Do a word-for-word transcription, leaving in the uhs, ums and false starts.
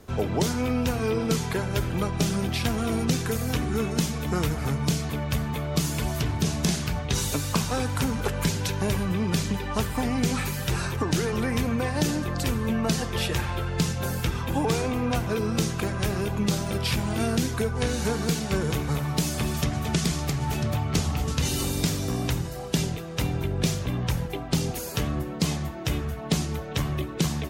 When I look at my China girl, and I could pretend nothing really meant too much. When I look at my China girl,